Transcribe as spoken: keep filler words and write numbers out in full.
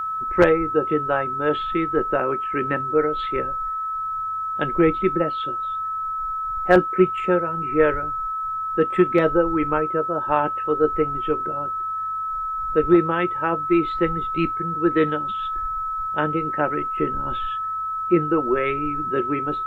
Pray that in thy mercy that thou wouldst remember us here, and greatly bless us. Help preacher and hearer, that together we might have a heart for the things of God, that we might have these things deepened within us and encouraged in us in the way that we must